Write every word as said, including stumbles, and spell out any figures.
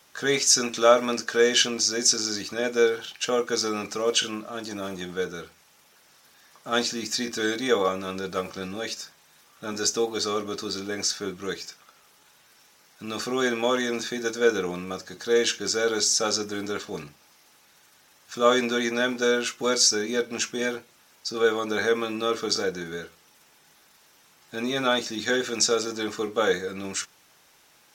Krächzend, lärmend, kreischend setzte sie sich nieder, Tschorka seinen Trotschen Antin an dem Wetter. Eigentlich tritt er Rio an an der dunklen Nacht, dann des Tages Arbeit was er längst vollbräucht. Und noch früh Morgen fährt Wetter an, mit gekreisch, geserres, zasse drin davon. Flauen durch den Ämter spürzt der Erdenspeer, so wie wenn der Himmel nur für Seite wäre. Und ihn eigentlich helfen zasse drin vorbei, und um